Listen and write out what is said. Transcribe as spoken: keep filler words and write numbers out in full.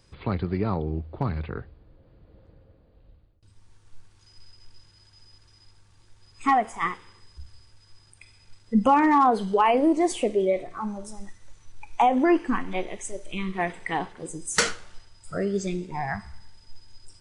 Flight of the Owl quieter. Habitat. The barn owl is widely distributed and lives on every continent except Antarctica because it's freezing there.